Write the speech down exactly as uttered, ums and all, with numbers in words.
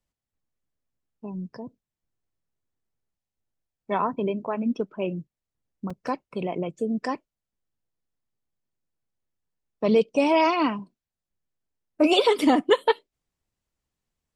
Càng cách. Rõ thì liên quan đến chụp hình, mà cách thì lại là chân cách. Phải liệt kê ra. Phải nghĩ ra thật.